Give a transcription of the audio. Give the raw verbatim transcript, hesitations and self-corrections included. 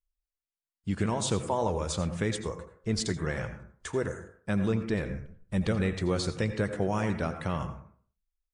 You can also follow us on Facebook, Instagram, Twitter, and LinkedIn, and donate to us at think tech hawaii dot com.